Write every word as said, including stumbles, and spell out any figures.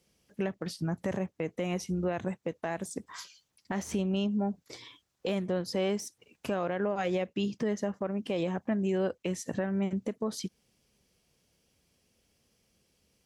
que las personas te respeten es sin duda respetarse a sí mismo. Entonces, que ahora lo hayas visto de esa forma y que hayas aprendido es realmente positivo.